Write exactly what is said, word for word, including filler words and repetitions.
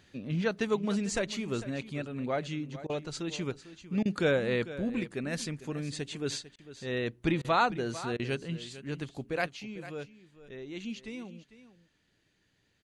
A gente já teve algumas iniciativas, né, aqui em Araranguá de, de coleta seletiva. Nunca é, pública, né, sempre foram iniciativas é, privadas, é, já, a gente já teve cooperativa, é, e a gente tem um...